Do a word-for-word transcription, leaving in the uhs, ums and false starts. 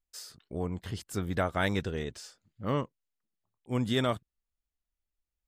und kriegt sie wieder reingedreht. Ja? Und je nach